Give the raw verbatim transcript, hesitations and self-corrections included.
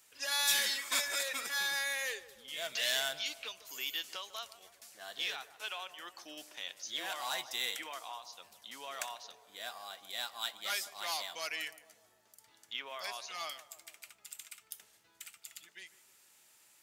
Yay, you did it! Yay! Yeah, man. You completed the level. Yeah, I did. You put on your cool pants. Yeah, you are I awesome. did. You are awesome. You are yeah. awesome. Yeah, I, yeah, I, yes, nice I job, am. buddy. You are nice awesome. Job.